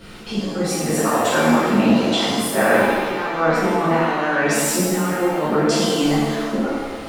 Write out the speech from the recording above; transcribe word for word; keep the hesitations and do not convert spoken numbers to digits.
People perceive as a culture more communications, so hours, long hours, no routine.